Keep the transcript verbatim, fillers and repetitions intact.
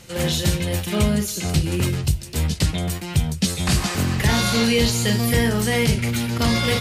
Leży mnie tvoje suky. Kazuješ srdce overek, komplet